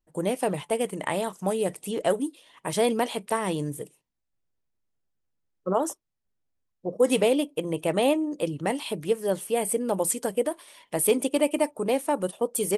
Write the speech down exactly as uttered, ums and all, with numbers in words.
الكنافة محتاجة تنقعيها في مية كتير قوي عشان الملح بتاعها ينزل. خلاص. وخدي بالك ان كمان الملح بيفضل فيها سنة بسيطة كده. بس انت كده كده الكنافة بتحطي